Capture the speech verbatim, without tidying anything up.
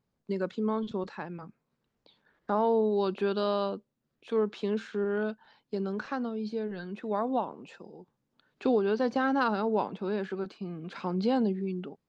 那个乒乓球台嘛。然后我觉得就是平时也能看到一些人去玩网球，就我觉得在加拿大好像网球也是个挺常见的运动。